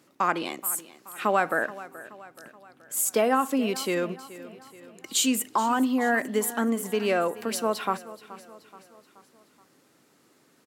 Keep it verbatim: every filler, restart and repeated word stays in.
audience. audience. However, However, However, stay off of YouTube. YouTube. She's on here this on this video. First of all, talk.